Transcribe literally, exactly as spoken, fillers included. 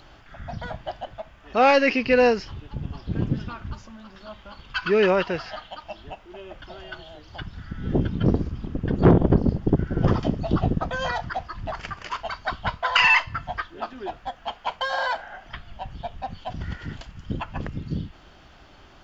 Haydi Kikiraz. Yo yo aytasiz.